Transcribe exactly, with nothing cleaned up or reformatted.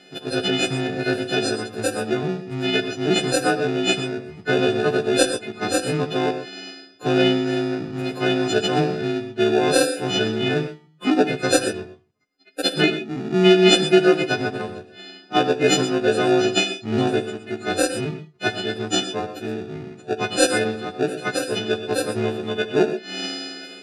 Kolejnym, kolejną rzeczą było stworzenie klubu piłkarskiego. Nie mieli wiedzy tak naprawdę, a dopiero należało nowy klub piłkarski, taki jak nowy sport, chłopak szukający, a wtedy powstał nowy klub.